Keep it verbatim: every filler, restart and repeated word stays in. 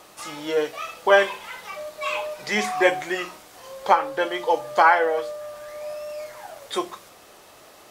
year when this deadly pandemic of virus took